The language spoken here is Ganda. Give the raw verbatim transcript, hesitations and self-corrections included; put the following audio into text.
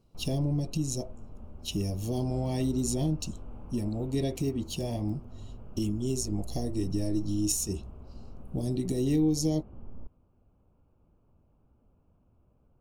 kyamumatiza kyeyava amuwaayiriza nti yamwogerako ebikyamu emyezi mukaaga egyali giyise. Wandiga yeewoza